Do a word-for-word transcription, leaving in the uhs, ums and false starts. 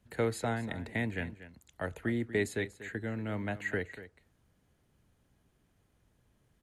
cosine, and tangent are three basic trigonometric